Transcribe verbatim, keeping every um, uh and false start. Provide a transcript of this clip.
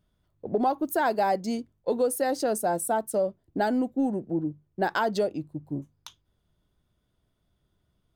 Okpomọkụ taa ga-adị ogo Celsius asatọ na nnukwu urukpuru na ajọ ikuku.